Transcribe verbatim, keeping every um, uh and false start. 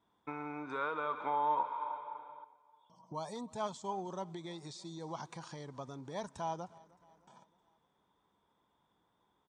زلقا وإنت سو ربي إسيا وحك خير بدن بيرتادا